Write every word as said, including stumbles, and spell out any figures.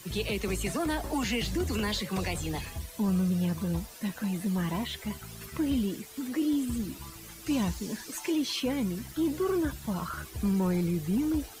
Этого сезона уже ждут в наших магазинах. Он у меня был такой заморашка, в пыли, в грязи, в пятнах, с клещами и дурно пах. Мой любимый